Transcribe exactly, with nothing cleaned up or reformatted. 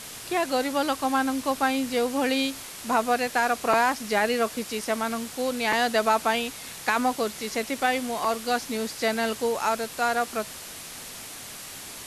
क्या गरीब लोक माननको पई जो भली भावरे तार प्रयास जारी रखिछि सेमानंकु न्याय देबा पई काम करछि सेति पई मु अर्गस न्यूज़ चैनल को और तार